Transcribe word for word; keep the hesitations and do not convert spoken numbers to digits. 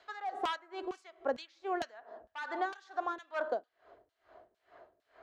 സാധ്യതയെക്കുറിച്ച് പ്രതീക്ഷയുള്ളത് പതിനാറ് ശതമാനം പേർക്ക്